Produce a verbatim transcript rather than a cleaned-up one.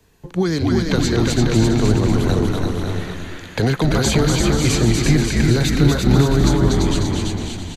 Puede limitarse al sentimiento de confianza. Tener compasión y sentir lástimas no es lo mismo.